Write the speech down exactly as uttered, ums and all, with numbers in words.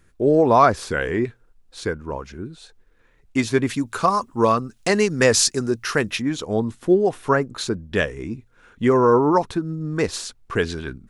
"All I say," said Rogers, "is that if you can't run any mess in the trenches on four francs a day, you're a rotten mess, President."